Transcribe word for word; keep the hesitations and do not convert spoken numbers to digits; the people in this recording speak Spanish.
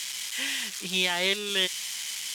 Y a él,